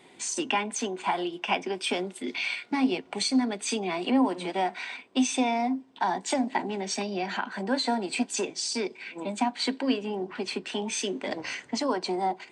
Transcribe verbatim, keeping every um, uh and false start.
洗干净才离开这个圈子，那也不是那么尽然，因为我觉得一些呃正反面的声音也好，很多时候你去解释，人家是不一定会去听信的。可是我觉得